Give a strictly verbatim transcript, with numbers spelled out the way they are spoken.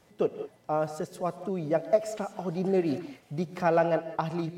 uh, sesuatu yang extraordinary di kalangan ahli